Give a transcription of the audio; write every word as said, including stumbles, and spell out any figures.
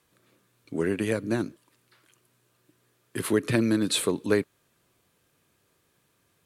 What did he have then? If we're ten minutes for late,